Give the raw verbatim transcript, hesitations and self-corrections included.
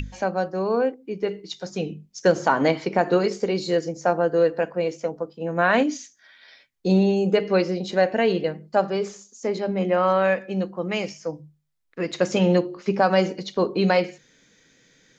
Salvador e, de, tipo assim, descansar, né? Ficar dois, três dias em Salvador para conhecer um pouquinho mais. E depois a gente vai para a ilha. Talvez seja melhor ir no começo, tipo assim, no, ficar mais, tipo, ir mais